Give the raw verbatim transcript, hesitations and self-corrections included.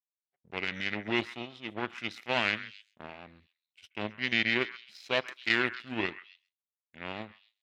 But I mean, it whistles. It works just fine. Um, just don't be an idiot. Suck air through it. You know.